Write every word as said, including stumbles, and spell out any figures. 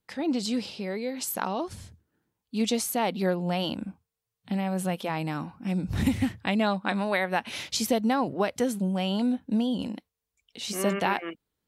Corinne, did you hear yourself? You just said you're lame. And I was like, yeah, I know. I'm, I know. I'm aware of that. She said, no, what does lame mean? She said mm-hmm. that